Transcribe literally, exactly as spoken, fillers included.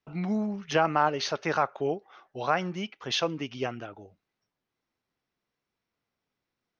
Abu Jamal esaterako, oraindik presondegian dago.